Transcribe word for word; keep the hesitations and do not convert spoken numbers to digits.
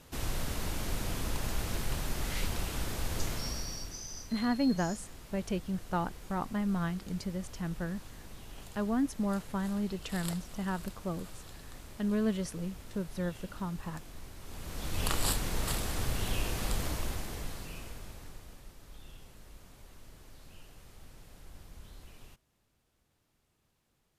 And having thus, by taking thought, brought my mind into this temper, I once more finally determined to have the clothes, and religiously to observe the compact.